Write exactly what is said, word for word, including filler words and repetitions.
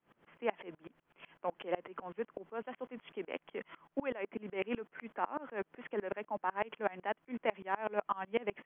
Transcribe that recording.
s'est affaiblie. Donc, elle a été conduite au poste de la Sûreté du Québec, où elle a été libérée là, plus tard, puisqu'elle devrait comparaître là, à une date ultérieure là, en lien avec